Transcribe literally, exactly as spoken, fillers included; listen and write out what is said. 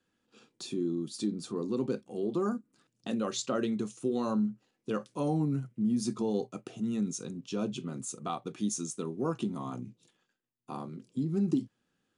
to students who are a little bit older and are starting to form their own musical opinions and judgments about the pieces they're working on. Um, even the